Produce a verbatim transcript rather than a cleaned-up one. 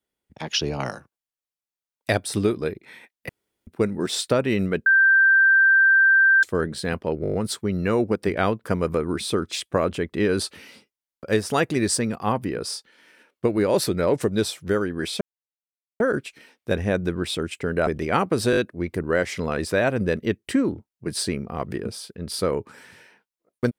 actually are. Absolutely. When we're studying ma for example, once we know what the outcome of a research project is, it's likely to seem obvious. But we also know from this very research that had the research turned out the opposite, we could rationalize that, and then it too would seem obvious. And so when